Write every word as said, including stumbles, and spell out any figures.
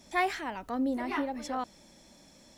ใช่ค่ะแล้วก็มีหน้าที่รับผิดชอบ